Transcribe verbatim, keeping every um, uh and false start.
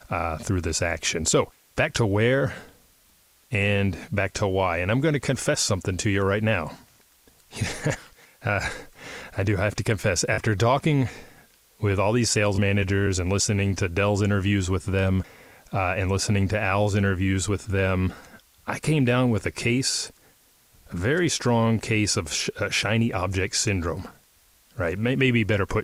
uh, through this action. So back to where and back to why. And I'm going to confess something to you right now. uh, I do have to confess, after talking with all these sales managers and listening to Dell's interviews with them uh, and listening to Al's interviews with them, I came down with a case, a very strong case of sh- uh, shiny object syndrome, right? Maybe better put